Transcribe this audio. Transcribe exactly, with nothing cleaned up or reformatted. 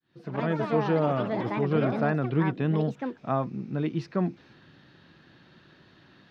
се върна и да сложа, да сложа лица и на другите, но а, нали, искам